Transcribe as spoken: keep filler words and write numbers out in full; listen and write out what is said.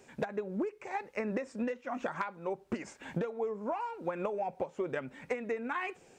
that the wicked in this nation shall have no peace. They will run when no one pursue them. In the night